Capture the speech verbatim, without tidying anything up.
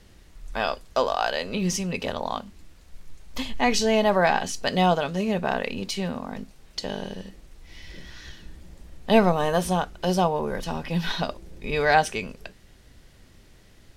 Oh, a lot, and you seem to get along. Actually, I never asked, but now that I'm thinking about it, you two aren't, uh... Never mind, that's not, that's not what we were talking about. You were asking...